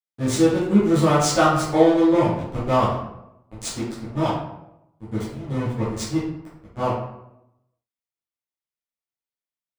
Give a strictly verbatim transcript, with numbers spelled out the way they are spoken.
And so the good result stands all alone for God and speaks to God, because he knows what is hidden in God.